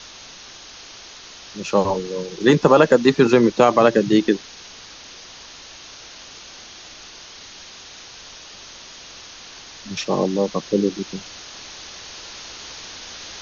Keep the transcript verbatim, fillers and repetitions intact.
ما شاء الله. ليه انت بقالك قد ايه في الجيم بتاعك؟ بقالك قد ايه كده؟ ما شاء الله، طب حلو جدا.